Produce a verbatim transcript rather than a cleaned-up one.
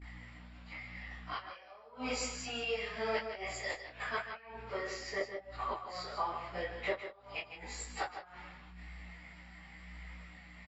I always see her as a kind person because of her job and stuff.